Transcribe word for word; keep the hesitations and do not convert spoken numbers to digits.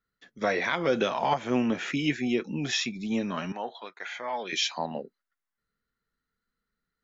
Wy hawwe de ôfrûne fiif jier ûndersyk dien nei in mooglike frouljushannel.